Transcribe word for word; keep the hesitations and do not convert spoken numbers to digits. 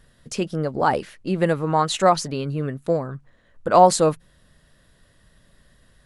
the taking of life, even of a monstrosity in human form, but also of